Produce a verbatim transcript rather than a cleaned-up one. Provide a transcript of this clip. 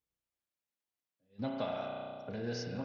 なんか、あれですね。